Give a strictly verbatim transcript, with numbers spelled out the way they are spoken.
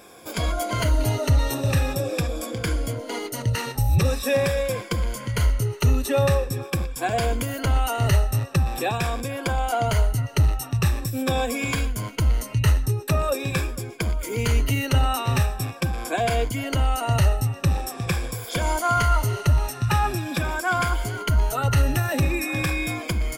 मुझे तू जो है मिला, क्या मिला नहीं कोई भी गिला है गिला, जाना अनजाना अब नहीं